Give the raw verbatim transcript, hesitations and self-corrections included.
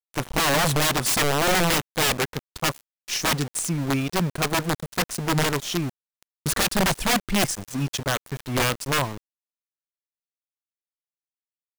The floor is made of some linen-like fabric of tough, shredded seaweed and covered with a flexible metal sheath. It was cut into three pieces, each about fifty yards long.